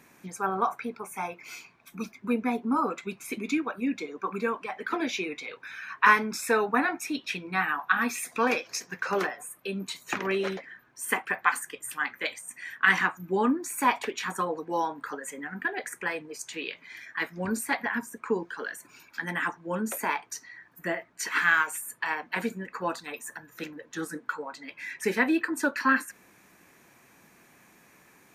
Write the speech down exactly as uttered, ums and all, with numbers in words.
as well. A lot of people say, we, we make mud, we, we do what you do, but we don't get the colours you do. And so when I'm teaching now, I split the colours into three separate baskets like this. I have one set which has all the warm colours in, and I'm going to explain this to you. I have one set that has the cool colours, and then I have one set that has um, everything that coordinates and the thing that doesn't coordinate. So if ever you come to a class